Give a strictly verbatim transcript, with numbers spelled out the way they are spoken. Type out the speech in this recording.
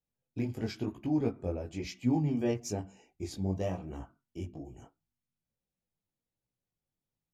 L'infrastructura per la gestiun invezza es moderna e buna.